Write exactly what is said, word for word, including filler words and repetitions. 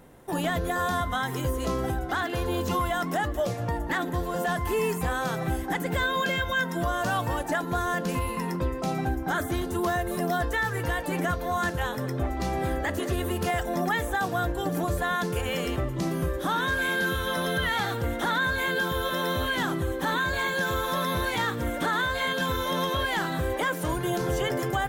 ya nyama hizi, bali ni juu ya pepo na nguvu za giza katika ulimwengu wa roho. Jamani, basi tuweni hodari katika Bwana na tujivike uweza wa nguvu zake. Hallelujah, hallelujah, hallelujah, hallelujah. Yesu ni mshindi kwa